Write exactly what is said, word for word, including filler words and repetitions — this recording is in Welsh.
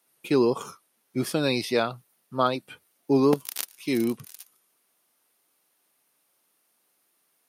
Culhwch, Ewthanasia, Maip, Wddf, Ciwb.